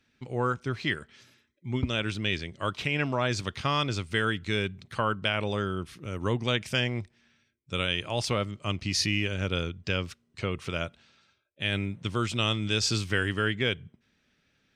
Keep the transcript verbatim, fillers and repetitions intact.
or they're here. Moonladder's amazing. Arcanum Rise of Akan is a very good card battler uh, roguelike thing that I also have on P C. I had a dev code for that. And the version on this is very, very good.